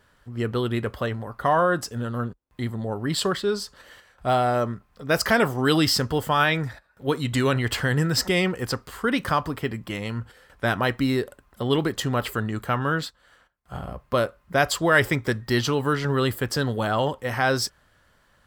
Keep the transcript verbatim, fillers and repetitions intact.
the ability to play more cards and earn even more resources. Um, that's kind of really simplifying what you do on your turn in this game. It's a pretty complicated game that might be a little bit too much for newcomers. Uh, but that's where I think the digital version really fits in well. It has